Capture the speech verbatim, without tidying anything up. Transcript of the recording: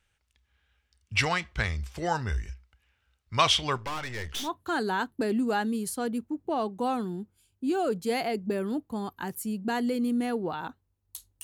Joint pain, four million. Muscle or body aches. Mọ́kànlá pẹ̀lú àmì ìsọdi púpọ̀ ọgọ́rùn-ún yóò jẹ́ ẹgbẹ̀rún kan àti igba lé ní mẹ́wàá.